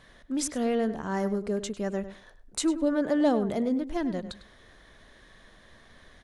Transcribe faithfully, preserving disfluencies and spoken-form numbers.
Miss Grayle and I will go together. Two women alone and independent.